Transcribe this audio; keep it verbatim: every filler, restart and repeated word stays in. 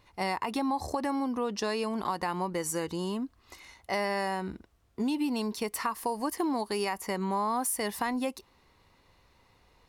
اگه ما خودمون رو جای اون آدما بذاریم میبینیم که تفاوت موقعیت ما صرفاً یک